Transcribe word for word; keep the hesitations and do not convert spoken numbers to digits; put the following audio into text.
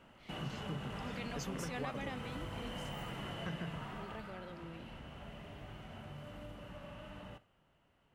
Aunque no funciona para mí, es un recuerdo muy